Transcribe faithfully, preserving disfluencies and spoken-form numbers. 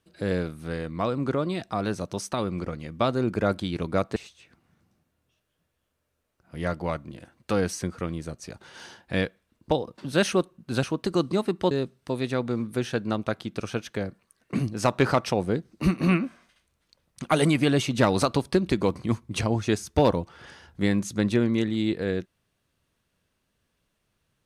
W małym gronie, ale za to stałym gronie. Badyl, Gragi i Rogaty. Jak ładnie. To jest synchronizacja. Po zeszło, zeszłotygodniowy pod, powiedziałbym, wyszedł nam taki troszeczkę zapychaczowy, ale niewiele się działo. Za to w tym tygodniu działo się sporo, więc będziemy mieli